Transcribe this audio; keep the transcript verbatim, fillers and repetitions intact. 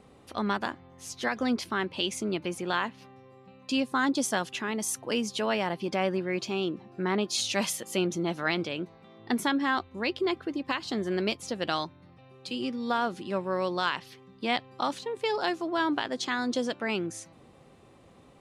or mother, struggling to find peace in your busy life? Do you find yourself trying to squeeze joy out of your daily routine, manage stress that seems never-ending, and somehow reconnect with your passions in the midst of it all? Do you love your rural life, yet often feel overwhelmed by the challenges it brings?